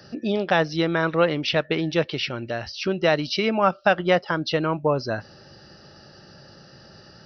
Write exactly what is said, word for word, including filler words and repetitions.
این قضیه من را امشب به اینجا کشانده است، چون دریچه موفقیت همچنان باز است.